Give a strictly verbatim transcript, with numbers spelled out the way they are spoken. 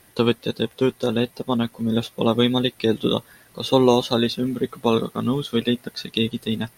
Ettevõtja teeb töötajale ettepaneku, millest pole võimalik keelduda - kas olla osalise ümbrikupalgaga nõus või leitakse keegi teine.